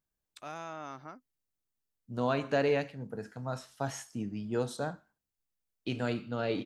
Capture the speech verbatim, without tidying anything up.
Ajá. No hay tarea que me parezca más fastidiosa y no hay, no hay